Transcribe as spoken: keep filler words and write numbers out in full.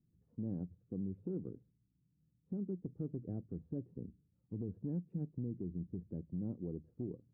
snaps from their servers. Sounds like the perfect app for sexting, although Snapchat's makers insist that's not what it's for.